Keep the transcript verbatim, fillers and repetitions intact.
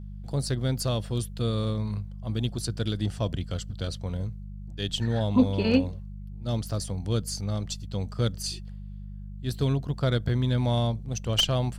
Consecvența a fost, uh, am venit cu setările din fabrică, aș putea spune. Deci nu am, okay. uh, n-am stat să o învăț, n-am citit-o în cărți. Este un lucru care pe mine m-a, nu știu, așa am